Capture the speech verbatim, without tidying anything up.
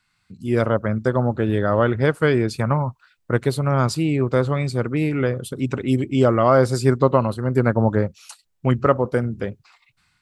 Y de repente como que llegaba el jefe y decía, no, pero es que eso no es así, ustedes son inservibles, o sea, y, tr- y, y hablaba de ese cierto tono, ¿sí me entiende? Como que muy prepotente.